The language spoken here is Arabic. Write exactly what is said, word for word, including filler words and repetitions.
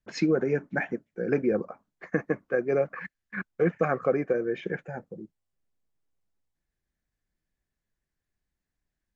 سيوة ديت ناحية ليبيا بقى. انت كده افتح الخريطة يا باشا، افتح الخريطة.